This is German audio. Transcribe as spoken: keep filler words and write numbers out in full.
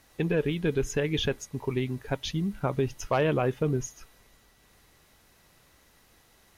In der Rede des sehr geschätzten Kollegen Kacin habe ich zweierlei vermisst.